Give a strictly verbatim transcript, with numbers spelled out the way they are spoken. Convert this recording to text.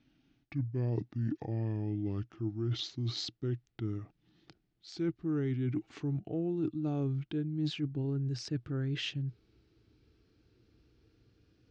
about the aisle like a restless spectre, separated from all it loved and miserable in the separation.